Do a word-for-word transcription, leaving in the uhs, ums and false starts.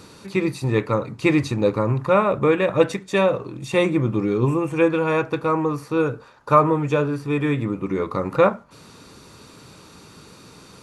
Kir içinde kan- kir içinde kanka. Böyle açıkça şey gibi duruyor. Uzun süredir hayatta kalması kalma mücadelesi veriyor gibi duruyor kanka.